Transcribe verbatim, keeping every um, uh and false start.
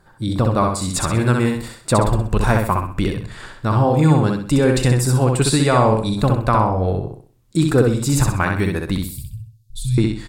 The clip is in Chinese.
移动到机场，因为那边交通不太方便。然后因为我们第二天之后就是要移动到一个离机场蛮远的地方，所以